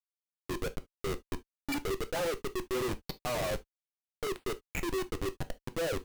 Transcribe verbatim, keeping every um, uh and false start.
But that was the beginning of